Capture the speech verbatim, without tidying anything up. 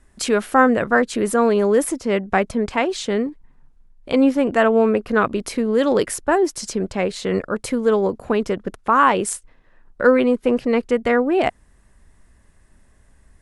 to affirm that virtue is only elicited by temptation, and you think that a woman cannot be too little exposed to temptation or too little acquainted with vice or anything connected therewith.